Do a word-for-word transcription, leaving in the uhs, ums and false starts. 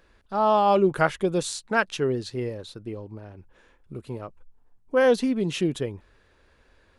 "Ah, Lukashka the Snatcher is here," said the old man, looking up. "Where has he been shooting?"